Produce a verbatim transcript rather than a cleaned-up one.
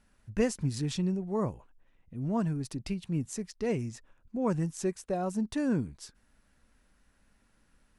best musician in the world, and one who is to teach me in six days more than six thousand tunes.